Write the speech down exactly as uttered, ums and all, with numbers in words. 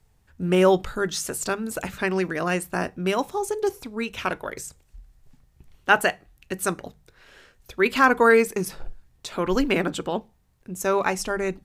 mail purge systems, I finally realized that mail falls into three categories. That's it. It's simple. Three categories is totally manageable. And so I started